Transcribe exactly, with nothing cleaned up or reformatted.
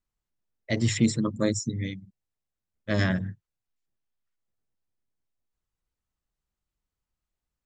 É difícil não conhecer. É,